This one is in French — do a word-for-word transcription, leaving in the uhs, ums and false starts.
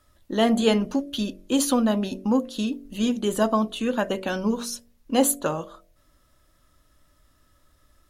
L'indienne Poupie et son ami Moki vivent des aventures avec un ours, Nestor.